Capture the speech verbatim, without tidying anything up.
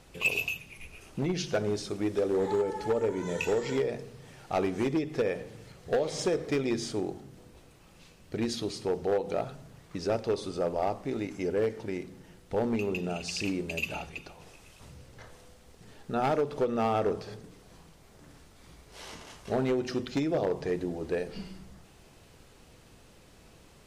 Ništa nisu vidjeli od ove tvorevine Božje, ali vidite, osjetili su prisustvo Boga i zato su zavapili i rekli: pomiluj nas, sine Davidov. Narod kod narod. On je učutkivao te ljude.